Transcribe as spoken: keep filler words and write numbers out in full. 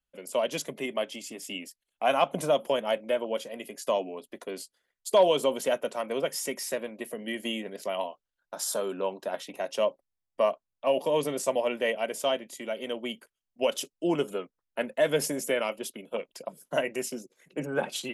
So I just completed my G C S Es. And up until that point, I'd never watched anything Star Wars because Star Wars, obviously, at the time, there was like six, seven different movies. And it's like, oh, that's so long to actually catch up. But I was on a summer holiday. I decided to, like, in a week, watch all of them. And ever since then, I've just been hooked. I'm like, this is this is actually